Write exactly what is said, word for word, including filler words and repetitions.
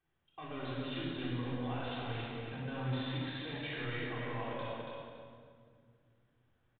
Others accuse them of blasphemy and now he seeks sanctuary abroad.